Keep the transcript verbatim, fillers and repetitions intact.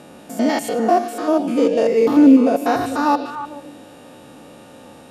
That's